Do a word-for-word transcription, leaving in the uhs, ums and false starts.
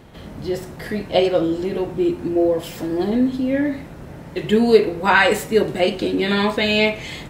just create a little bit more fun here. Do it while it's still baking, you know what I'm saying?